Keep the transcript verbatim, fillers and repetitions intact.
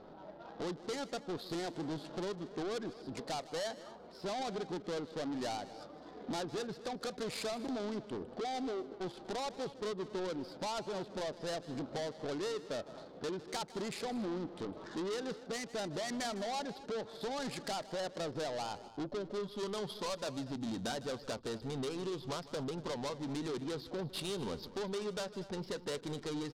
oitenta por cento dos produtores de café são agricultores familiares, mas eles estão caprichando muito. Como os próprios produtores fazem os processos de pós-colheita, eles capricham muito. E eles têm também menores porções de café para zelar. O concurso não só dá visibilidade aos cafés mineiros, mas também promove melhorias contínuas por meio da assistência técnica e